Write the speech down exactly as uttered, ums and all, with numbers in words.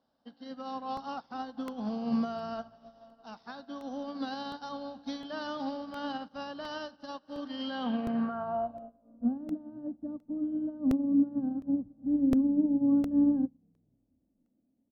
كبر أحدهما أحدهما أو كلاهما فلا تقل لهما فلا تقل لهما أف